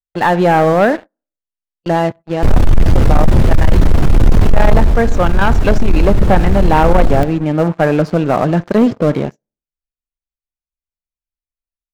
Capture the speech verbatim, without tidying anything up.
el aviador, la tierra, los soldados que están ahí, y la de las personas, los civiles que están en el lago allá viniendo a buscar a los soldados, las tres historias.